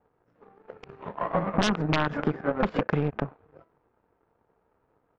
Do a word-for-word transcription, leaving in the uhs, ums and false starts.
Маздарских, по секрету.